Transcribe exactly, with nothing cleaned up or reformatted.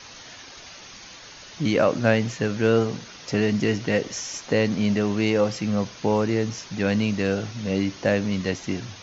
He outlined several challenges that stand in the way of Singaporeans joining the maritime industry